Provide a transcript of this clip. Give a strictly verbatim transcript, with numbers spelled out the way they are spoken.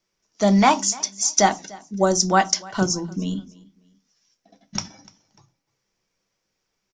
The next step was what puzzled me.